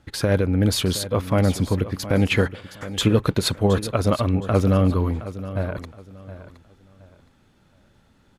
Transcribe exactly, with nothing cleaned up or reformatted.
said, and the Ministers of Finance and Public Expenditure to look at the supports as an, as an ongoing uh,